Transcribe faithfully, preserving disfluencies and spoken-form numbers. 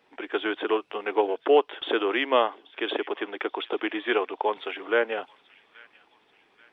Prikazuje celotno njegovo pot vse do Rima, kjer se je potem nekako stabiliziral do konca življenja.